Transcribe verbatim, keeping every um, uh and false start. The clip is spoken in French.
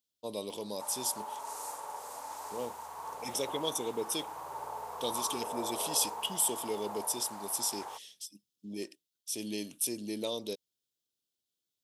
dans le romantisme. Ouais, exactement, c'est robotique. Tandis que la philosophie, c'est tout sauf le robotisme. Tu sais, c'est c'est les- c'est l'é- tu sais, l'élan de